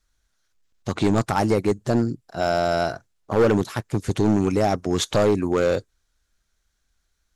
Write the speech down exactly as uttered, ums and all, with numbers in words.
تقييمات عالية جدا. آه هو اللي متحكم في تون ولعب وستايل و...